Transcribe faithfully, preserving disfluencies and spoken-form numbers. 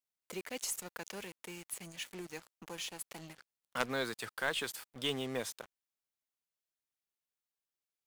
Три качества, которые ты ценишь в людях больше остальных. Одно из этих качеств — гений места.